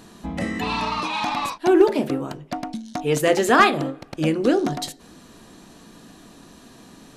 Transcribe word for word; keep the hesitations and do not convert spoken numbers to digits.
Oh, look, everyone. Here's their designer, Ian Wilmot.